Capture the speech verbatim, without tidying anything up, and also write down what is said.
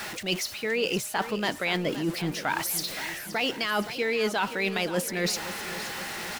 which makes Puri a supplement brand that you can trust. Right now, Puri is offering my listeners